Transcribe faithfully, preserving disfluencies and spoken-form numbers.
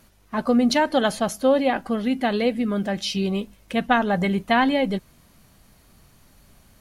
Ha cominciato la sua storia con Rita Levi Montalcini che parla dell'Italia e del